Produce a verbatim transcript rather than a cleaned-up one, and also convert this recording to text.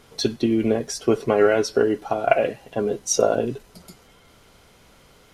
to do next with my Raspberry Pi, Emmett sighed.